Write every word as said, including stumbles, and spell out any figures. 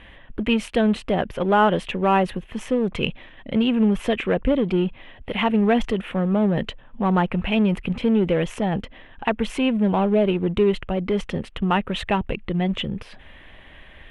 but these stone steps allowed us to rise with facility, and even with such rapidity, that having rested for a moment, while my companions continued their ascent, I perceived them already reduced by distance to microscopic dimensions.